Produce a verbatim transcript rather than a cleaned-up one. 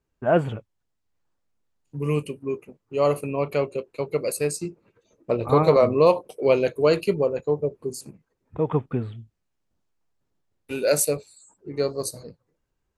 الازرق. بلوتو بلوتو يعرف ان هو كوكب كوكب اساسي، ولا كوكب اه. عملاق، ولا كويكب، ولا كوكب قزمي؟ كوكب قزم. للاسف اجابه صحيحه.